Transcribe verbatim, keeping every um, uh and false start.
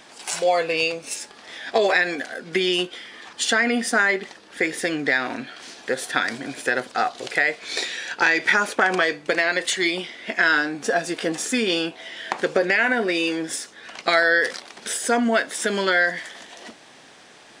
more leaves. Oh, and the shiny side facing down this time instead of up, okay? I passed by my banana tree, and as you can see, the banana leaves are somewhat similar